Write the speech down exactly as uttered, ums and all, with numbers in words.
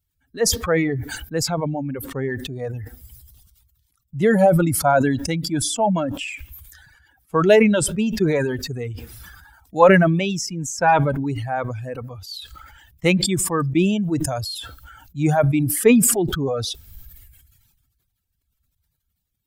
Let's pray. Let's have a moment of prayer together. Dear Heavenly Father, thank you so much for letting us be together today. What an amazing Sabbath we have ahead of us. Thank you for being with us. You have been faithful to us